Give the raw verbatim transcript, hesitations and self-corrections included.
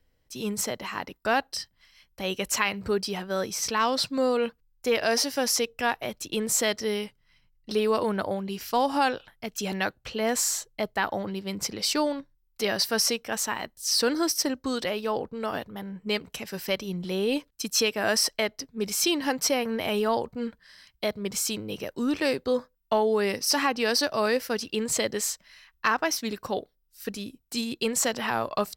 De indsatte har det godt. Der ikke er tegn på, at de har været i slagsmål. Det er også for at sikre, at de indsatte lever under ordentlige forhold, at de har nok plads, at der er ordentlig ventilation. Det er også for at sikre sig, at sundhedstilbuddet er i orden, og at man nemt kan få fat i en læge. De tjekker også, at medicinhåndteringen er i orden, at medicinen ikke er udløbet. Og øh, så har de også øje for de indsattes arbejdsvilkår, fordi de indsatte har jo ofte